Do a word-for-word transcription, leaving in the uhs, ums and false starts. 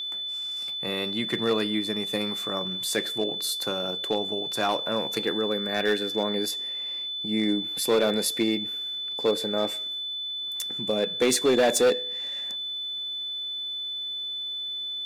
And you can really use anything from six volts to twelve volts out. I don't think it really matters as long as you slow down the speed close enough. But basically that's it.